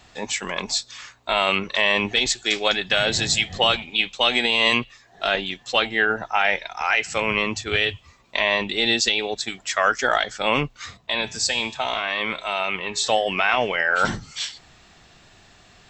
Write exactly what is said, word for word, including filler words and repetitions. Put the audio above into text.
instruments. Um, and basically what it does is you plug you plug it in, uh, you plug your I, iPhone into it, and it is able to charge your iPhone and at the same time um, install malware